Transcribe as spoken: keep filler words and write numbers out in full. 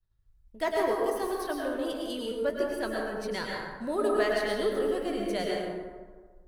గత ఒక్క సంవత్సరంలోనే ఈ ఉత్పత్తికి సంబంధించిన మూడు బ్యాచ్లను ధృవీకరించారు.